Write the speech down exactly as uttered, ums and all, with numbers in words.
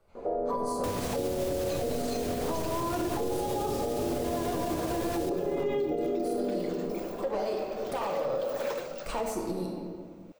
会不会到了开始一